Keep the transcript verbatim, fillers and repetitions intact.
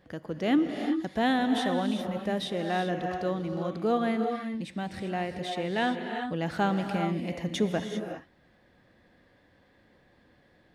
הקודם. הפעם שרון הפנתה שאלה לדוקטור נמרוד גורן, נשמע תחילה את השאלה ולאחר מכן את התשובה.